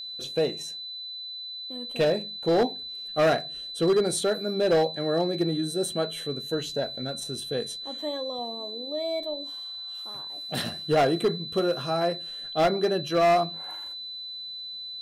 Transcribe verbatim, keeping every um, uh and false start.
face. Okay. Okay, cool? All right, so we're going to start in the middle, and we're only going to use this much for the first step, and that's his face. I'll put it a little, a little high. Yeah, you could put it high. I'm going to draw